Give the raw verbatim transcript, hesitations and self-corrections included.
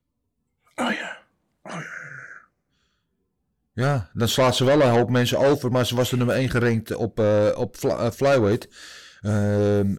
Oh ja. Oh ja. Ja, dan slaat ze wel een hoop mensen over, maar ze was de nummer één gerankt op, uh, op fly, uh, flyweight. Uh,